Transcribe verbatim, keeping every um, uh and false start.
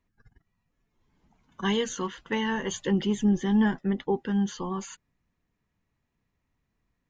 Freie Software ist in diesem Sinne mit Open Source.